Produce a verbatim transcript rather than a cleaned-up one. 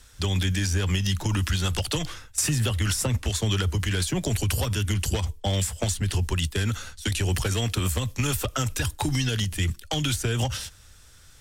Dans des déserts médicaux le plus important, six virgule cinq pour cent de la population contre trois virgule trois pour cent en France métropolitaine, ce qui représente vingt-neuf intercommunalités. En Deux-Sèvres,